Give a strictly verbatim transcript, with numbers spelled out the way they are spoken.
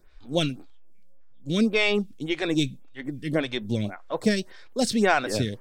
one one game and you're gonna get you're, you're gonna get blown out. Okay, let's be honest yeah. here.